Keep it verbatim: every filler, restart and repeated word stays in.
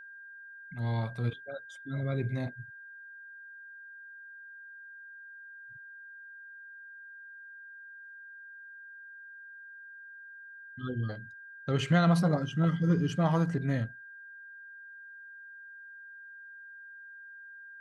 اه طب اشمعنى اشمعنى بقى لبنان؟ ايوه أيوة. طب اشمعنى مثلا اشمعنى حاطط اشمعنى حاطط لبنان؟